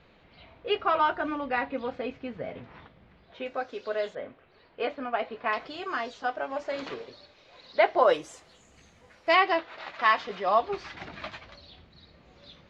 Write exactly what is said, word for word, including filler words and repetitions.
E coloca no lugar que vocês quiserem. Tipo aqui, por exemplo. Esse não vai ficar aqui, mas só pra vocês verem. Depois, pega a caixa de ovos.